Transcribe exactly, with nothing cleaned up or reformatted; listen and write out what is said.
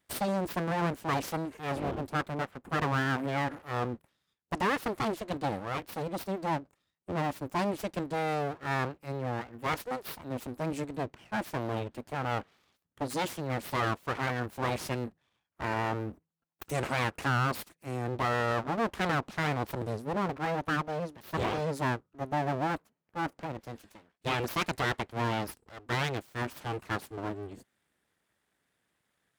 seeing some real inflation, as we've been talking about for quite a while here. Um, but there are some things you can do, right? So you just need to, you know, some things you can do um, in your investments, and there's some things you can do personally to kind of position yourself for higher inflation um, and higher cost. And uh, we're going to kind of opine on some of these. We don't agree with all these, but some yeah. of these are they're worth, worth paying attention to. Yeah, and the second topic was uh, buying a first home costs more than you